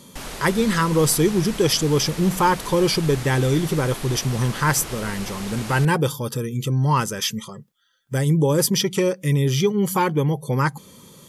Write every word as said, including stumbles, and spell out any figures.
اگه این همراستایی وجود داشته باشه، اون فرد کارش رو به دلایلی که برای خودش مهم هست داره انجام میده و نه به خاطر اینکه ما ازش میخوایم، و این باعث میشه که انرژی اون فرد به ما کمک کنه.